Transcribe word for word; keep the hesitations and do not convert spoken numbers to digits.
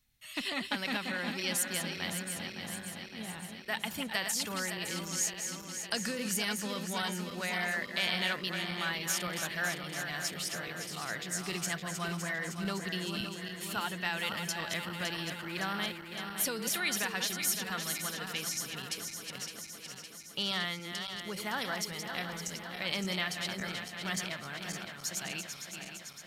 on the cover of E S P N magazine. Yeah. That, I think that story is a good example of one where, and I don't mean my story about her, I don't mean Nasser's story writ large. It's a good example of one where nobody thought about it until everybody agreed on it. So the story is about how she's become like one of the faces of Me Too, basically. And with Aly Raisman, everyone's like, and the Nasser, when I say everyone, I mean society.